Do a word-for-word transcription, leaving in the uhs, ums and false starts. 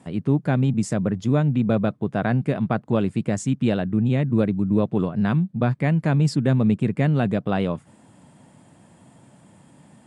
itu kami bisa berjuang di babak putaran keempat kualifikasi Piala Dunia dua ribu dua puluh enam, bahkan kami sudah memikirkan laga playoff.